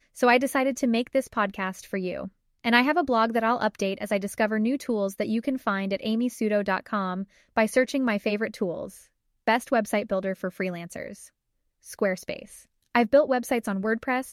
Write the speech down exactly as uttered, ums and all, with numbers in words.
So I decided to make this podcast for you. And I have a blog that I'll update as I discover new tools that you can find at amy suto dot com by searching my favorite tools. Best website builder for freelancers. Squarespace. I've built websites on WordPress,